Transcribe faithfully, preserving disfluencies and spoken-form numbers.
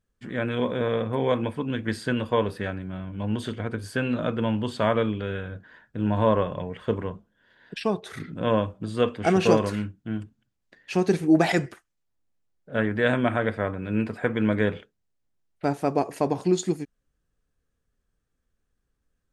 يعني آه، هو المفروض مش بالسن خالص، يعني ما ما نبصش لحتة السن قد ما نبص على ال- المهارة أو الخبرة. شاطر. اه بالظبط، انا الشطارة. شاطر. مم. مم. شاطر في وبحبه. أيوة، دي أهم حاجة فعلا، إن أنت تحب المجال. ف- فب- فبخلص له في